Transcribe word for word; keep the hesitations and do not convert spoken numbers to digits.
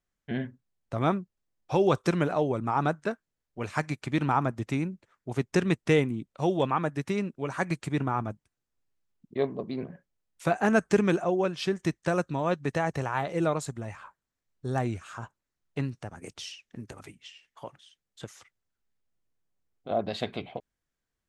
مم. تمام. هو الترم الاول معاه ماده والحاج الكبير معاه مادتين، وفي الترم الثاني هو معاه مادتين والحاج الكبير معاه ماده. يلا بينا. فانا الترم الاول شلت الثلاث مواد بتاعه العائله راسب لايحه. لايحه. انت ما جيتش، انت ما فيش خالص، صفر. لا ده شكل الحب.